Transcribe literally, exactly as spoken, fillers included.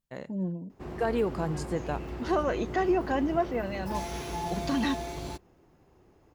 え、うん。怒りを感じてた。そう、怒りを感じますよね。あの、大人